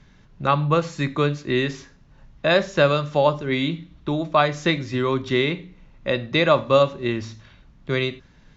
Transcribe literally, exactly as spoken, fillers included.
number sequence is S seven four three two five six zero J and date of birth is twenty